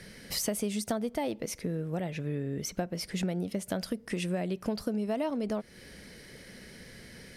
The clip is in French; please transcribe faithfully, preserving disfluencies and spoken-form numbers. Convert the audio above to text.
Ça, c'est juste un détail, parce que voilà, je veux... c'est pas parce que je manifeste un truc que je veux aller contre mes valeurs, mais dans